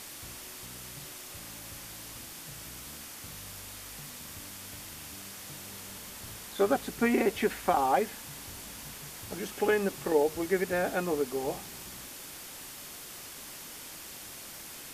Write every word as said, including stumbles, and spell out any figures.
So that's a pH of five. I'm just pulling the probe, we'll give it a, another go.